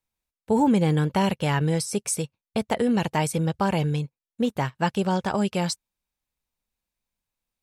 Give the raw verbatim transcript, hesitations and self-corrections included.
Puhuminen on tärkeää myös siksi, että ymmärtäisimme paremmin, mitä väkivalta oikeasti